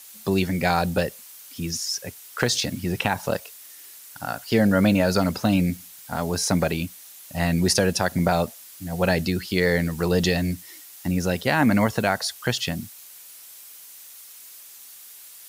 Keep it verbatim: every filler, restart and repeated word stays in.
believe in God, but he's a Christian. He's a Catholic. Uh, here in Romania, I was on a plane uh, with somebody, and we started talking about, you know, what I do here and religion. And he's like, yeah, I'm an Orthodox Christian.